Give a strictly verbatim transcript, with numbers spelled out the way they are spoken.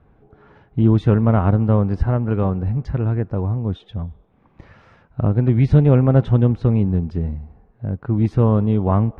이 옷이 얼마나 아름다운데 사람들 가운데 행차를 하겠다고 한 것이죠. 아, 근데 위선이 얼마나 전염성이 있는지, 그 위선이 왕,